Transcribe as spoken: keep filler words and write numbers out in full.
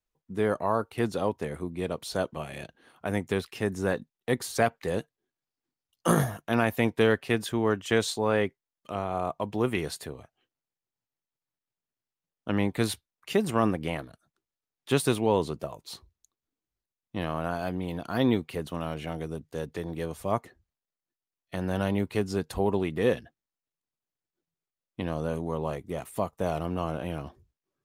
There are kids out there who get upset by it. I think there's kids that accept it, and I think there are kids who are just, like, uh, oblivious to it. I mean, 'cause kids run the gamut just as well as adults. You know, and I I mean, I knew kids when I was younger that that didn't give a fuck, and then I knew kids that totally did. You know, that were like, "Yeah, fuck that, I'm not" you know?